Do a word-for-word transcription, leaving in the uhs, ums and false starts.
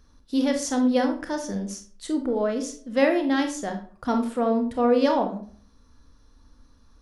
He have some young cousins, two boys, very nice, come from Torreon.